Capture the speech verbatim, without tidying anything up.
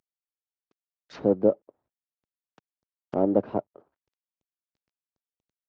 تصدق عندك حق.